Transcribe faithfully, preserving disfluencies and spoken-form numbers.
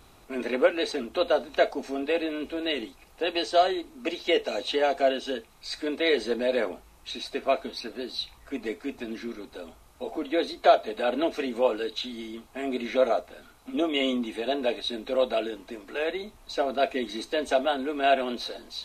Întrebările sunt tot atâtea cufundări în întuneric. Trebuie să ai bricheta aceea care să scânteieze mereu și să te facă să vezi cât de cât în jurul tău. O curiozitate, dar nu frivolă, ci îngrijorată. Nu mi-e indiferent dacă sunt rod al întâmplării sau dacă existența mea în lume are un sens.